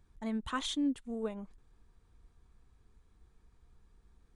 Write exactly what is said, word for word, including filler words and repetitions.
an impassioned wooing.